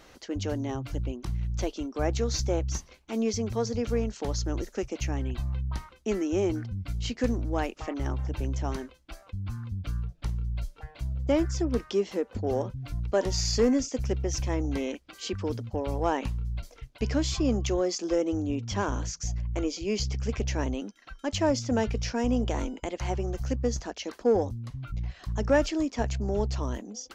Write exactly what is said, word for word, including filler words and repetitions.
to enjoy nail clipping, taking gradual steps and using positive reinforcement with clicker training. In the end, she couldn't wait for nail clipping time. Dancer would give her paw, but as soon as the clippers came near, she pulled the paw away. Because she enjoys learning new tasks and is used to clicker training, I chose to make a training game out of having the clippers touch her paw. I gradually touched more times